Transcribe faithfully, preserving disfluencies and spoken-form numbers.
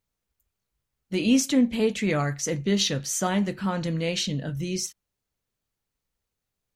The Eastern patriarchs and bishops signed the condemnation of these